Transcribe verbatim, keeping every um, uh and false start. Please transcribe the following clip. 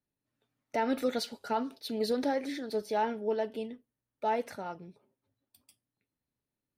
Damit wird das Programm zum gesundheitlichen und sozialen Wohlergehen beitragen.